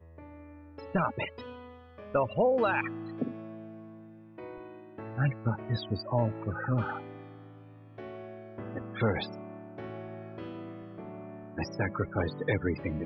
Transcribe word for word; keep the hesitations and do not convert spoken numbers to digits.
Stop it. The whole act. I thought this was all for her. At first, I sacrificed everything to